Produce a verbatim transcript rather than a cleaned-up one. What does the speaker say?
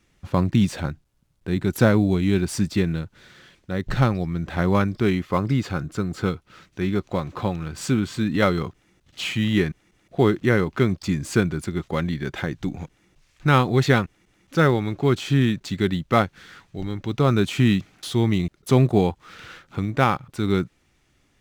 房地产的一个债务违约的事件呢，来看我们台湾对于房地产政策的一个管控呢，是不是要有趋严或要有更谨慎的这个管理的态度。那我想在我们过去几个礼拜，我们不断的去说明中国恒大这个